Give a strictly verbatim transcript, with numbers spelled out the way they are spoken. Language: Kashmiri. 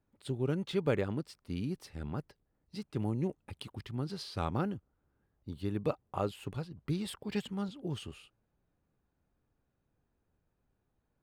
ژوٗرن چھےٚ بڑیمٕژ تیٖژ ہمت ز تمو نیوٗو اکہ کٹھِ منٛزٕ سامانہٕ ییٚلہ بہٕ از صبحس بیٚیس کٹھس منٛز اوسُس۔